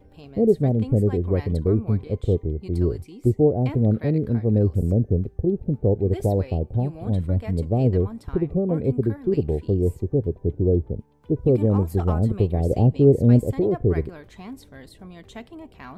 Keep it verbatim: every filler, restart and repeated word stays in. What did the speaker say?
payments for things like rent or mortgage, utilities, Before acting on any information mentioned, please consult with a qualified tax or investment advisor to determine if it is suitable for your specific situation. This program is designed to provide accurate and authoritative. You can also automate your saving by setting up regular transfers from your checking account